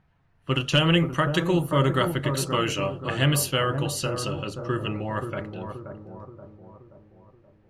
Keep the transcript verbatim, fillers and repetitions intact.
For determining practical photographic exposure, a hemispherical sensor has proven more effective.